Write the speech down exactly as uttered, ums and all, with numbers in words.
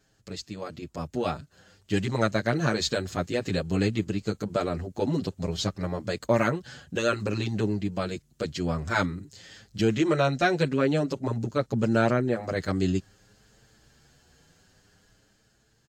peristiwa di Papua. Jody mengatakan Haris dan Fathia tidak boleh diberi kekebalan hukum untuk merusak nama baik orang dengan berlindung di balik pejuang H A M. Jody menantang keduanya untuk membuka kebenaran yang mereka miliki.